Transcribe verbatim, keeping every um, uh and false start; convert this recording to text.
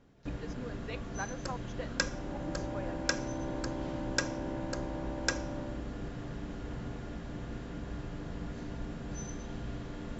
Gibt es nur in sechs Landeshauptstädten offenes Feuerwehr.